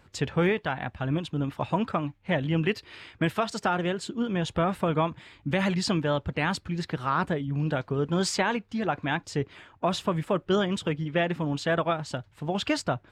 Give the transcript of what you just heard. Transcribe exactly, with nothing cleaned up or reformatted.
Ted Hui, der er parlamentsmedlem fra Hongkong, her lige om lidt. Men først starter vi altid ud med at spørge folk om, hvad har ligesom været på deres politiske radar i ugen, der er gået. Noget særligt, de har lagt mærke til, også for at vi får et bedre indtryk i, hvad er det for nogle sager, der rører sig for vores gæster.